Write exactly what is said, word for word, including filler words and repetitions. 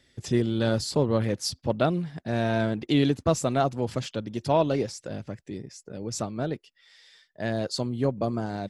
till Sårbarhetspodden. Det är ju lite passande att vår första digitala gäst är faktiskt Wissam Malik som jobbar med